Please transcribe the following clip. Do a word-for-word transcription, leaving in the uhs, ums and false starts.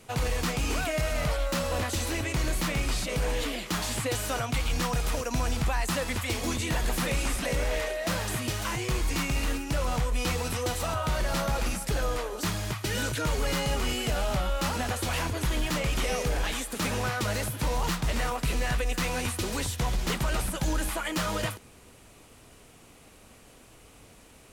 I wouldn't make it, but now she's living in a spaceship. She says, son, I'm getting older, colder, money buys everything. Would you like a facelift? See, I didn't know I would be able to afford all these clothes. Look at where we are. Now that's what happens when you make it. I used to think, why am I this poor? And now I can have anything I used to wish for. If I lost it all to something, I would have